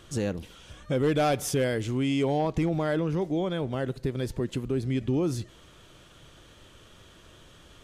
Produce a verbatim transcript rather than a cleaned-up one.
Zero. É verdade, Sérgio. E ontem o Marlon jogou, né? O Marlon que teve na Esportivo dois mil e doze.